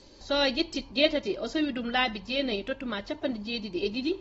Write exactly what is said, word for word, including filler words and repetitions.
so jetti jeetati o sowi ɗum laabi jeenayi tottuma capanɗe jeeɗiɗi e ɗiɗi